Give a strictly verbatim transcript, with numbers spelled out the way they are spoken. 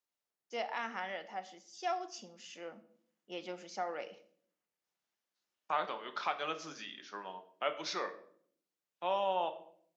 这暗含着他是萧琴师，也就是萧蕊。他等于看见了自己是吗？哎，不是。哦，